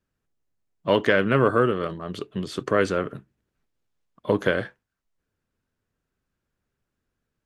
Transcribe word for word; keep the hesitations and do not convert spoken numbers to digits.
Okay, I've never heard of him. I'm s- I'm surprised I haven't. Okay.